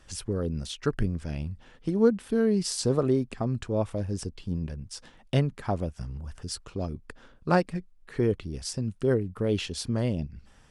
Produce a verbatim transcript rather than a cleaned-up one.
his were in the stripping vein, he would very civilly come to offer his attendance, and cover them with his cloak, like a courteous and very gracious man.